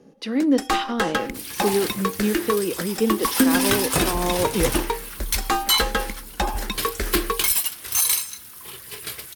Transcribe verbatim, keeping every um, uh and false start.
during this time, so you're near Philly, are you getting to travel at all? Yeah.